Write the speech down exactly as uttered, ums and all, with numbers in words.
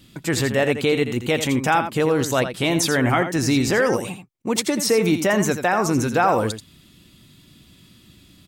Doctors are dedicated to catching top killers like cancer and heart disease early, which could save you tens of thousands of dollars.